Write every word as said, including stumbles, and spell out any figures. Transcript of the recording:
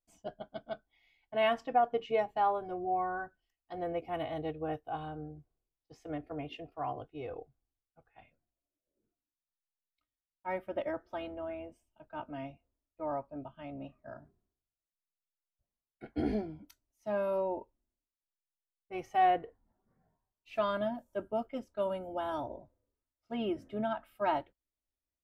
And I asked about the G F L and the war, and then they kind of ended with um, just some information for all of you. Okay. Sorry for the airplane noise. I've got my door open behind me here. So they said, Shauna, the book is going well. Please do not fret.